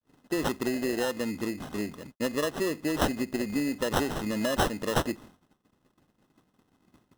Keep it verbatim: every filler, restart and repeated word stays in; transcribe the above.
Тези преди рядом друг с другом. Надвратил печи и прибили торжественно маршем прошли